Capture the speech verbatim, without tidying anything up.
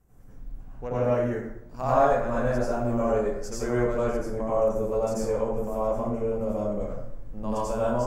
What about you? Hi, my name is Andy Murray. It's a real pleasure to be part of the Valencia Open five hundred in November. Nos vemos.